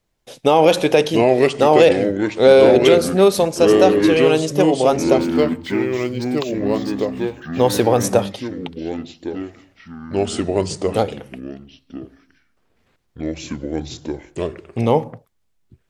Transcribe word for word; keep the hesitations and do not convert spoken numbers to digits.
Non, en vrai, je te Non, taquine. en vrai, je te Non, en taquine. vrai, euh, Jon Snow, Sansa Stark, Euh, Tyrion Jon Lannister Snow, ou Bran Sansa Stark? Stark, Tyrion Lannister ou Bran Stark? Non, c'est Bran Stark. Non, c'est Bran Stark. Ouais. Non, c'est Bran Stark. Ouais. Non?